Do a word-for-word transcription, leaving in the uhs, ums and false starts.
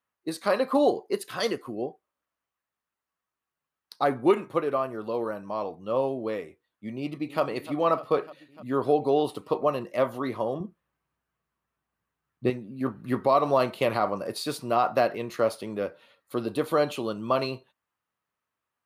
is kind of cool. It's kind of cool. I wouldn't put it on your lower end model. No way. You need to become, if you want to put, your whole goal is to put one in every home, then your your bottom line can't have one. It's just not that interesting to for the differential in money.